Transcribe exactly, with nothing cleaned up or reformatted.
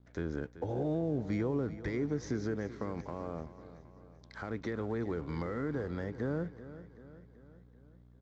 Is it? Oh, Viola Davis is in it from uh, How to Get Away with Murder, nigga.